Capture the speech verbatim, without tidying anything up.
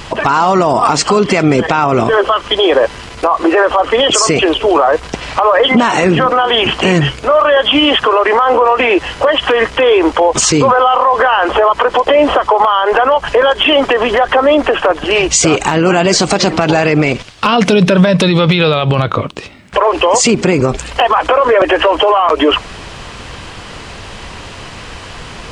Paolo, ascolti a me, Paolo. Mi deve far finire. No, mi deve far finire, se no sì. censura, eh. Allora, i Ma, eh, giornalisti eh. non reagiscono, rimangono lì. Questo è il tempo sì. dove l'arroganza e la prepotenza comandano e la gente vigliaccamente sta zitta. Sì, allora adesso faccia parlare me. Altro intervento di Papiro dalla Bonaccordi. Pronto? Sì, prego. Eh, ma però mi avete tolto l'audio.